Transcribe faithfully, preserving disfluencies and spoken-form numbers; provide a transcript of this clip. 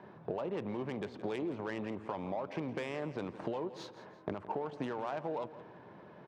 Lighted moving displays ranging from marching bands and floats, and of course the arrival of